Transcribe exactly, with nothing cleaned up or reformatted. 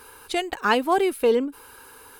Ivory film